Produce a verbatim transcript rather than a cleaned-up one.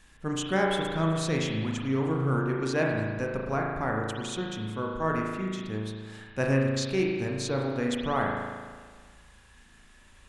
From scraps of conversation which we overheard, it was evident that the black pirates were searching for a party of fugitives that had escaped them several days prior.